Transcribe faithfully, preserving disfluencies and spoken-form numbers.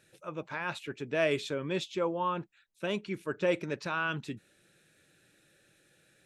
of a pastor today. So Miss Joanne, thank you for taking the time to